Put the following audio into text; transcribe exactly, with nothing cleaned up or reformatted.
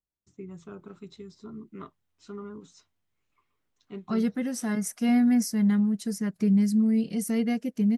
Investigación, otro fichero, esto no, no, eso no me gusta. Oye, Entonces, pero sabes que me suena mucho, o sea, tienes muy, esa idea que tienes